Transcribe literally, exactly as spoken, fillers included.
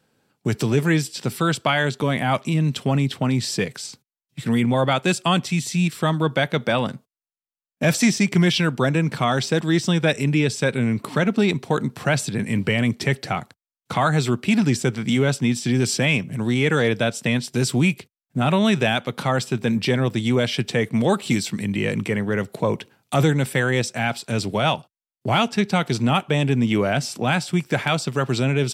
with deliveries to the first buyers going out in twenty twenty-six. You can read more about this on T C from Rebecca Bellin. F C C Commissioner Brendan Carr said recently that India set an incredibly important precedent in banning TikTok. Carr has repeatedly said that the U S needs to do the same and reiterated that stance this week. Not only that, but Carr said that in general the U S should take more cues from India in getting rid of, quote, other nefarious apps as well. While TikTok is not banned in the U S, last week the House of Representatives